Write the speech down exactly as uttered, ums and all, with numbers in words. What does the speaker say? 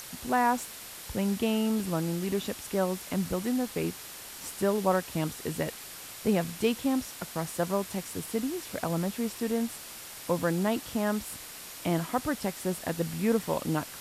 blast, playing games, learning leadership skills, and building their faith, Stillwater Camps is it. They have day camps across several Texas cities for elementary students, overnight camps, and Harper, Texas at the beautiful Nut